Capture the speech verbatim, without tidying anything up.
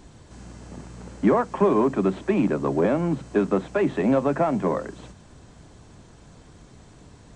Your clue to the speed of the winds is the spacing of the contours.